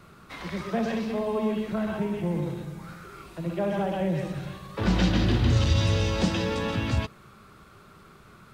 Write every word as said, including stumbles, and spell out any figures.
It's especially for all you kind people. And it goes like this.